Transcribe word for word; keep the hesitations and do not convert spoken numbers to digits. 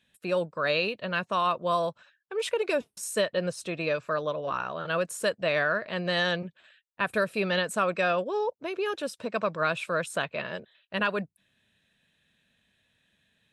feel great. And I thought, well, I'm just going to go sit in the studio for a little while. And I would sit there. And then after a few minutes, I would go, well, maybe I'll just pick up a brush for a second. And I would